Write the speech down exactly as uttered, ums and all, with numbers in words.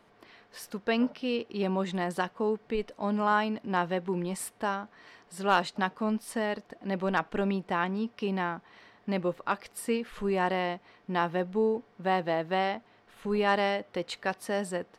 Vstupenky je možné zakoupit online na webu města, zvlášť na koncert nebo na promítání kina, nebo v akci Fujare na webu w w w tečka fujare tečka cé zet.